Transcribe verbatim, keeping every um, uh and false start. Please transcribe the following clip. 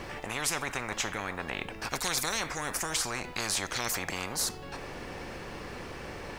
And here's everything that you're going to need. Of course, very important, firstly, is your coffee beans.